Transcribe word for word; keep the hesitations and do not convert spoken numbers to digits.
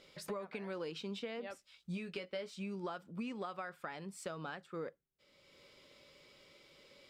broken relationships. Yep. You get this. You love, we love our friends so much. We're